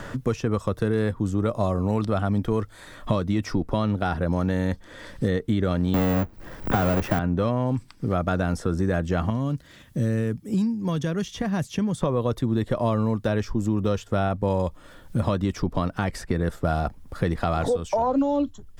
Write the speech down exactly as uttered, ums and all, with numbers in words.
باشه به خاطر حضور آرنولد و همینطور هادی چوپان قهرمان ایرانی پرورش اندام و بدنسازی در جهان. این ماجراش چه هست؟ چه مسابقاتی بوده که آرنولد درش حضور داشت و با هادی چوپان عکس گرفت و خیلی خبرساز شد؟ خب آرنولد